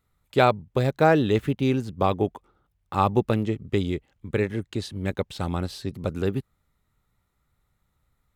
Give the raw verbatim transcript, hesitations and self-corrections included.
کیٛاہ بہٕ ہیٚکا لیٖفی ٹیلز باغُک آبہٕ پنٛبچھ بییٚہِ بریٚنڑ کِس میکَپ سامانس سۭتۍ بدلٲوَتھ؟